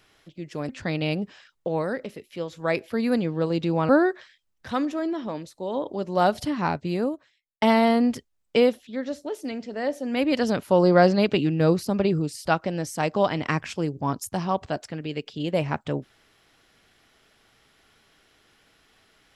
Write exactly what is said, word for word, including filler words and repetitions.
you join training, or if it feels right for you and you really do want to, come join the homeschool. Would love to have you. And if you're just listening to this and maybe it doesn't fully resonate, but you know somebody who's stuck in this cycle and actually wants the help, that's going to be the key. They have to